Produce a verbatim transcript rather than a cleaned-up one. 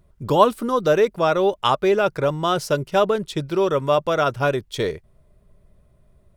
ગોલ્ફનો દરેક વારો આપેલા ક્રમમાં સંખ્યાબંધ છિદ્રો રમવા પર આધારિત છે.